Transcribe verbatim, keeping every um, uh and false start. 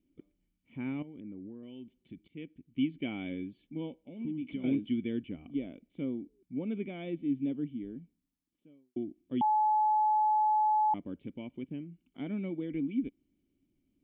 how in the world to tip these guys well, only who because, don't do their job. Yeah, so one of the guys is never here. So are you up our tip-off with him? I don't know where to leave it.